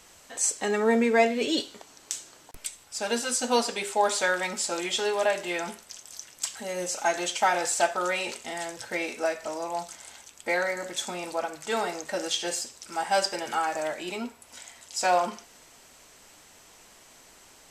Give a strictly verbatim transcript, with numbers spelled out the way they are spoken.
And then we're going to be ready to eat. So this is supposed to be four servings, so usually what I do is I just try to separate and create like a little barrier between what I'm doing, because it's just my husband and I that are eating. So